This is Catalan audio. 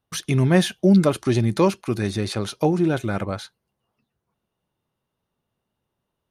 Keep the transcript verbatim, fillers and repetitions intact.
i només un dels progenitors protegeix els ous i les larves.